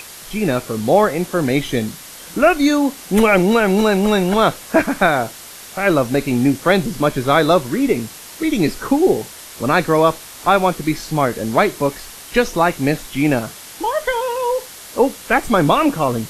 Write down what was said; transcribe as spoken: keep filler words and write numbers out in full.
Gina for more information. Love you! Mwah, mwah, mwah, mwah, mwah. I love making new friends as much as I love reading. Reading is cool. When I grow up, I want to be smart and write books just like Miss Gina. Marco! Oh, that's my mom calling.